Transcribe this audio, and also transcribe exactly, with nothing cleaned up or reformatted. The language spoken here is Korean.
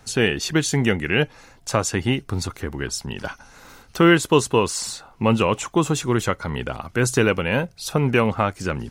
의 십일 승 경기를 자세히 분석해 보겠습니다. 토요일 스포츠 버스, 먼저 축구 소식으로 시작합니다. 베스트 십일의 손병하 기자입니다.